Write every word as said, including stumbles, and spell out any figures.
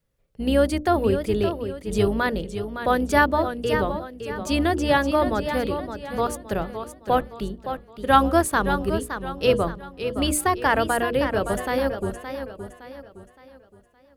ନିୟୋଜିତ ହୋଇଥିଲେ, ଯେଉଁମାନେ ପଞ୍ଜାବ ଏବଂ ଜିନଜିଆଙ୍ଗ ମଧ୍ୟରେ ବସ୍ତ୍ର, ପଟି, ରଙ୍ଗ ସାମଗ୍ରୀ ଏବଂ ନିଶା କାରବାରରେ ବ୍ୟବସାୟକୁ